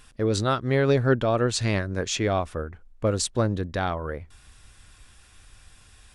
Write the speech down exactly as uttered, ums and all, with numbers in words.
It was not merely her daughter's hand that she offered, but a splendid dowry.